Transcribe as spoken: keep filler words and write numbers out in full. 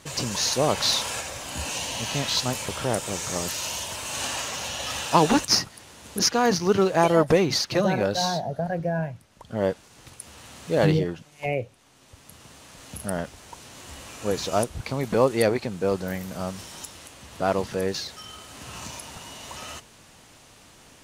This team sucks. I can't snipe for crap. Oh gosh. Oh what? This guy's literally at yeah, our base, killing I got a us. Guy. I got a guy. All right. Get out of yeah. here. Hey. All right. Wait. So I can we build? Yeah, we can build during um battle phase.